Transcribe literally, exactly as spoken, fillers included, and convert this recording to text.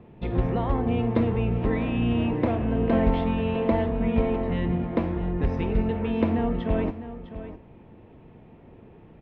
She was longing to be free from the life she had created. There seemed to be no choice.